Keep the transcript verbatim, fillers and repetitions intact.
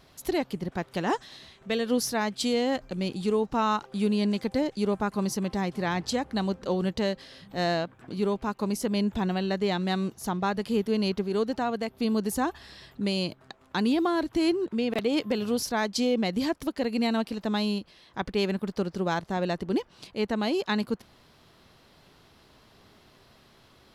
ස්ත්‍රයක් ඉදිරිපත් කළා. බෙලරුස් රාජ්‍ය මේ යුරෝපා යුනියන් එකට යුරෝපා කොමිසමට අයිති රාජ්‍යයක්. නමුත් ඔවුන්ට යුරෝපා කොමිසමෙන් පනවලද යම් යම් සම්බාධක හේතුවෙන් ඒට විරෝධතාව දැක්වීම උදෙසා මේ අනියමාර්ථයෙන් මේ වැඩේ බෙලරුස් රාජ්‍යයේ මැදිහත්ව කරගෙන යනවා කියලා තමයි අපිට ඒ වෙනකොට තොරතුරු වාර්තා වෙලා තිබුණේ. ඒ තමයි අනිකුත්